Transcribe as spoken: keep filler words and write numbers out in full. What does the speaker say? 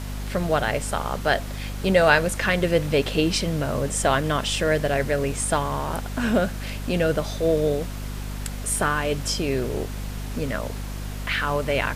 from what I saw, but you know, I was kind of in vacation mode, so I'm not sure that I really saw, you know, the whole side to, you know, how they actually